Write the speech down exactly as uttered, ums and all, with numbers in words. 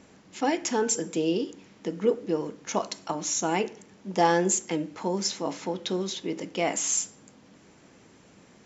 Five times a day, the group will trot outside, dance and pose for photos with the guests.